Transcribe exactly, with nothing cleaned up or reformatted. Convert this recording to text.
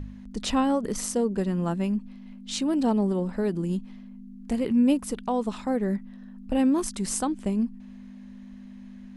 The child is so good and loving," she went on a little hurriedly, "that it makes it all the harder, but I must do something."